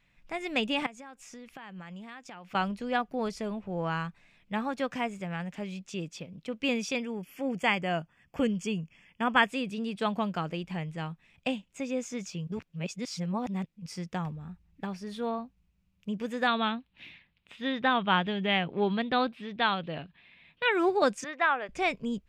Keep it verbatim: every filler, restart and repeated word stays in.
但是每天还是要吃饭嘛，你还要缴房租，要过生活啊，然后就开始怎么样？开始去借钱，就变陷入负债的困境，然后把自己的经济状况搞得一团糟。哎，这些事情没什么难知道吗？老实说，你不知道吗？知道吧，对不对？我们都知道的。那如果知道了，这你